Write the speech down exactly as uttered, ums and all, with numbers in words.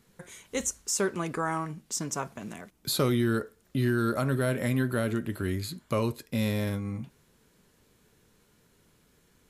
It's certainly grown since I've been there. So your your undergrad and your graduate degrees, both in